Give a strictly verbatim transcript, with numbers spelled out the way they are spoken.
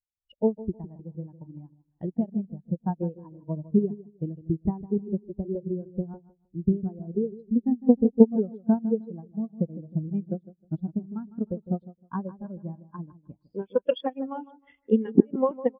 hospitalarios de la comunidad. Actualmente, jefa de alergología del Hospital Universitario Río Ortega de Valladolid, explica sobre cómo los cambios en la atmósfera y los alimentos nos hacen más propensos a desarrollar alergias. Nosotros salimos y nacemos en